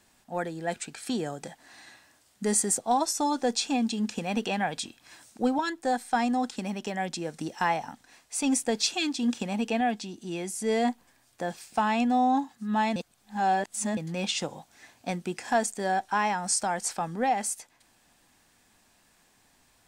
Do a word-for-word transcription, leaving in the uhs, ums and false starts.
or the electric field. This is also the change in kinetic energy. We want the final kinetic energy of the ion. Since the change in kinetic energy is uh, the final minus uh, initial, and because the ion starts from rest,